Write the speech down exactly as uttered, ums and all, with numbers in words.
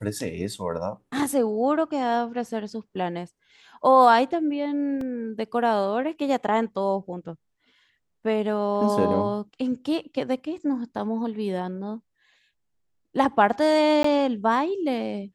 ofrece eso, ¿verdad? Ah, seguro que ha de ofrecer sus planes. O hay también decoradores que ya traen todo junto. En serio. Pero, ¿en qué, qué- de qué nos estamos olvidando? La parte del baile.